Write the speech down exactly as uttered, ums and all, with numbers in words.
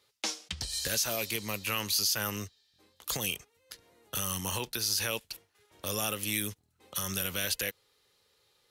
That's how I get my drums to sound clean. Um, I hope this has helped a lot of you um, that have asked that